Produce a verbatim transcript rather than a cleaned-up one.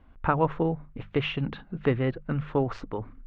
powerful, efficient, vivid, and forcible.